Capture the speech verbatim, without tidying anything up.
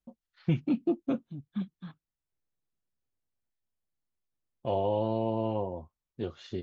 어, 역시.